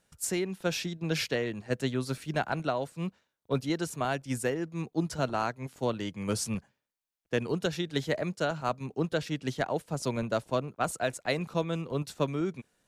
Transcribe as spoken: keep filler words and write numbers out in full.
zehn verschiedene Stellen hätte Josephine anlaufen und jedes Mal dieselben Unterlagen vorlegen müssen. Denn unterschiedliche Ämter haben unterschiedliche Auffassungen davon, was als Einkommen und Vermögen